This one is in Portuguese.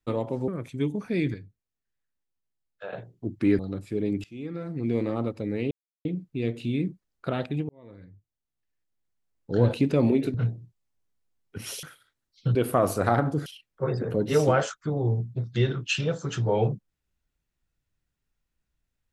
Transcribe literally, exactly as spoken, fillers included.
Europa, vou... aqui virou o rei, velho. É. O Pedro na Fiorentina, não deu nada também. E aqui, craque de bola, velho. Ou aqui tá muito defasado. Pois é. Pode Eu ser. acho que o, o Pedro tinha futebol,